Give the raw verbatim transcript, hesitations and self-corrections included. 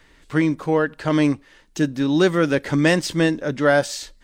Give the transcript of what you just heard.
Supreme Court coming to deliver the commencement address